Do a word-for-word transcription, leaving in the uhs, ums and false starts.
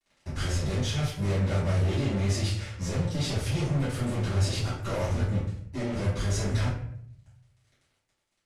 Präsidentschaft werden dabei regelmäßig sämtliche vierhundertfünfunddreißig Abgeordneten im Repräsentanten